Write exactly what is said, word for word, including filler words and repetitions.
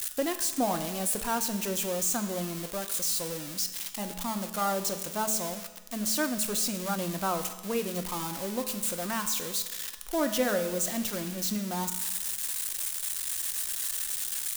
The next morning, as the passengers were assembling in the breakfast saloons and upon the guards of the vessel, and the servants were seen running about, waiting upon or looking for their masters, poor Jerry was entering his new master.